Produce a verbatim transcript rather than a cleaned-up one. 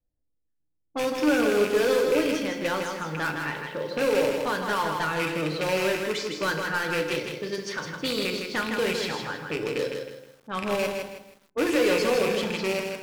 哦，对，我觉得我以前比较常打排球，所以我换到打羽球的时候，我也不习惯它有点就是场地相对小蛮多的，然后我就觉得有时候我就想说，